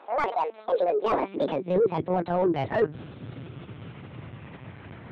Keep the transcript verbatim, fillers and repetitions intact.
Or I got to again because news had foretold that, oh,